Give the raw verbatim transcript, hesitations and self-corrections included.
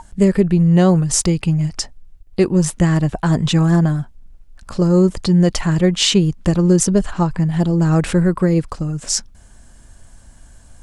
There could be no mistaking it. It was that of Aunt Joanna, clothed in the tattered sheet that Elizabeth Hawken had allowed for her grave clothes.